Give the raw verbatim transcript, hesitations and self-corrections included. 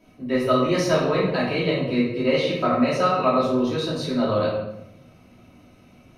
Des del dia següent aquell en què adquireixi fermesa la resolució sancionadora.